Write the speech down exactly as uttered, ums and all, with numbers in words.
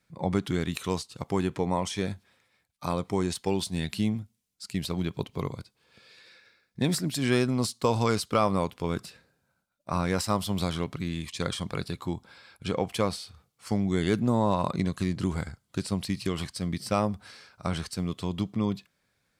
obetuje rýchlosť a pôjde pomalšie, ale pôjde spolu s niekým, s kým sa bude podporovať. Nemyslím si, že jedno z toho je správna odpoveď. A ja sám som zažil pri včerajšom preteku, že občas funguje jedno a inokedy druhé. Keď som cítil, že chcem byť sám a že chcem do toho dupnúť,